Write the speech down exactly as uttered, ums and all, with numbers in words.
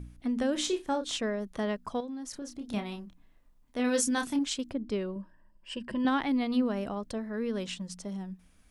And though she felt sure that a coldness was beginning, there was nothing she could do. She could not in any way alter her relations to him.